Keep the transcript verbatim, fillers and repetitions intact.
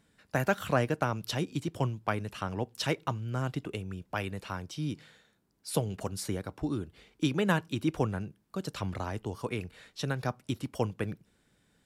แต่ถ้าใครก็ตามใช้อิทธิพลไปในทางลบใช้อำนาจที่ตัวเองมีไปในทางที่ส่งผลเสียกับผู้อื่นอีกไม่นานอิทธิพลนั้นก็จะทำร้ายตัวเขาเองฉะนั้นครับอิทธิพลเป็น